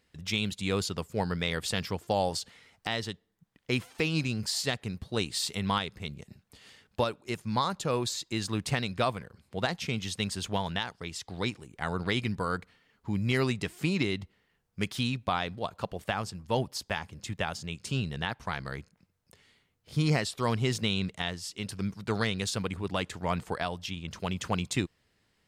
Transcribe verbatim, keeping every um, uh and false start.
James Diossa, the former mayor of Central Falls, as a, a fading second place, in my opinion. But if Matos is lieutenant governor, well, that changes things as well in that race greatly. Aaron Regenberg, who nearly defeated McKee by, what, a couple thousand votes back in two thousand eighteen in that primary, he has thrown his name as into the, the ring as somebody who would like to run for L G in twenty twenty-two.